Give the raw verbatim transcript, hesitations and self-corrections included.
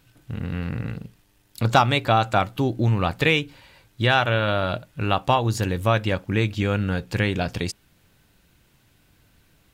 Da, Meca Tartu unu la trei, iar la pauză Levadia cu Legion trei la trei.